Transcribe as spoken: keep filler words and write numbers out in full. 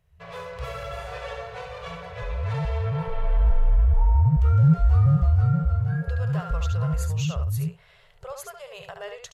Dobar dan, poštovani slušalci. Proslavljeni američki